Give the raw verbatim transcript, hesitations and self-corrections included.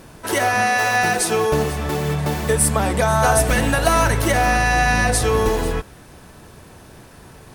Cash, oh, it's my guy. I spend a lot of cash, oh.